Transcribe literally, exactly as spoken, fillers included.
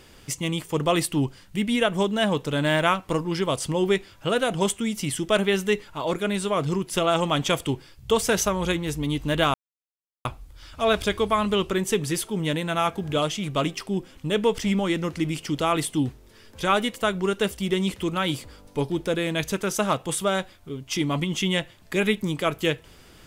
Sněných fotbalistů, vybírat vhodného trenéra, prodlužovat smlouvy, hledat hostující superhvězdy a organizovat hru celého manšaftu. To se samozřejmě změnit nedá. Ale překopán byl princip zisku měny na nákup dalších balíčků nebo přímo jednotlivých čutálistů. Řádit tak budete v týdenních turnajích, pokud tedy nechcete sahat po své, či maminčině, kreditní kartě.